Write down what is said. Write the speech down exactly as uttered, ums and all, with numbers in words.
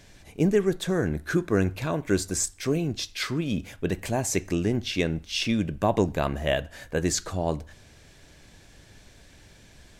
In their return, Cooper encounters the strange tree with a classic Lynchian chewed bubblegum head that is called